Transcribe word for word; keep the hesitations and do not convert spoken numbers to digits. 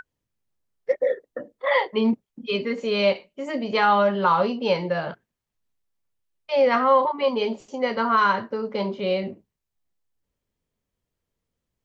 林俊杰这些就是比较老一点的。对，然后后面年轻的的话都感觉